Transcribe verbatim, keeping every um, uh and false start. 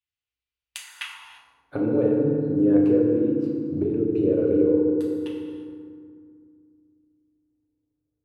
Angwen nyake abic bedo pyera aryo.